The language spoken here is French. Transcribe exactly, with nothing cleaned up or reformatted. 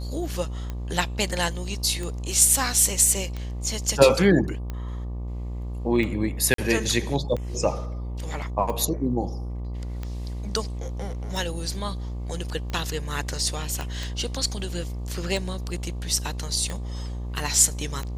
trouve la paix dans la nourriture. Et ça, c'est c'est c'est c'est T'as vu? trouble. Oui, oui, c'est vrai, j'ai constaté ça. Voilà. Absolument. Donc, on- on- malheureusement, on ne prête pas vraiment attention à ça. Je pense qu'on devrait vraiment prêter plus attention à la santé mentale